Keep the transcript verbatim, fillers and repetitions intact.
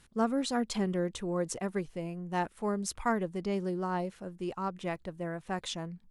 Lovers are tender towards everything that forms part of the daily life of the object of their affection.